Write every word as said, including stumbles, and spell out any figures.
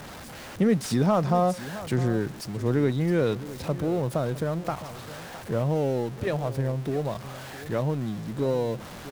因为吉他它就是怎么说，这个音乐它波动的范围非常大，然后变化非常多嘛，然后你一个